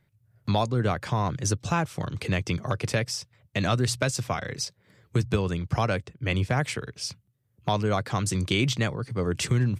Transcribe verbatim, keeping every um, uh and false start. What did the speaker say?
Modlar dot com is a platform connecting architects and other specifiers with building product manufacturers. Modlar dot com's engaged network of over two hundred